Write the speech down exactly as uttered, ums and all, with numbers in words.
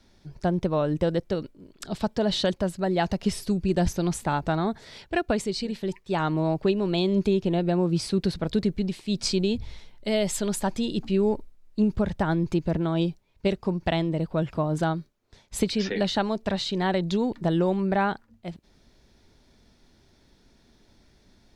tante volte ho detto ho fatto la scelta sbagliata, che stupida sono stata, no? Però poi se ci riflettiamo, quei momenti che noi abbiamo vissuto, soprattutto i più difficili, eh, sono stati i più importanti per noi, per comprendere qualcosa. Se ci sì. lasciamo trascinare giù dall'ombra, eh...